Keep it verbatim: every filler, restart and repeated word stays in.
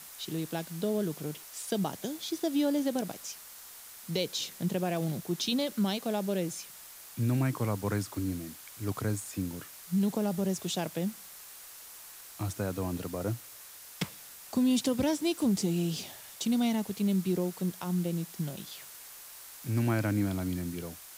și lui îi plac două lucruri, să bată și să violeze bărbați. Deci, întrebarea unu, cu cine mai colaborezi? Nu mai colaborez cu nimeni, lucrez singur. Nu colaborez cu șarpe? Asta e a doua întrebare. Cum ești obraznic, cum ți-o iei? Cine mai era cu tine în birou când am venit noi? Nu mai era nimeni la mine în birou.